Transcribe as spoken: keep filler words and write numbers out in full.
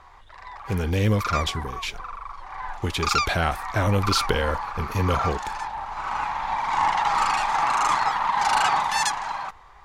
in the name of conservation, which is a path out of despair and into hope.